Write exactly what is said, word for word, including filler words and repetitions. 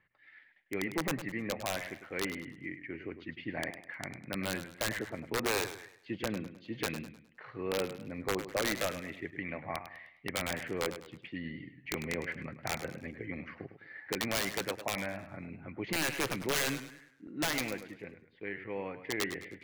有一部分疾病的话是可以，就是说 G P 来看，那么但是很多的急诊急诊科能够遭遇到的那些病的话，一般来说 G P 就没有什么大的那个用处。另外一个的话呢，很很不幸的是很多人滥用了急诊，所以说这个也是